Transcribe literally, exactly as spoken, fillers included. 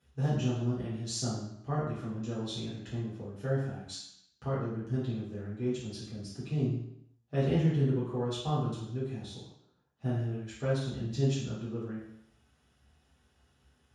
That gentleman and his son, partly from a jealousy entertained for Fairfax, partly repenting of their engagements against the king, had entered into a correspondence with Newcastle, and had expressed an intention of delivering